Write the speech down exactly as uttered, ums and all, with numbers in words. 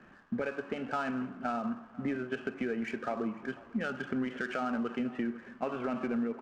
But at the same time, um, these are just a few that you should probably just, you know, just some research on and look into. I'll just run through them real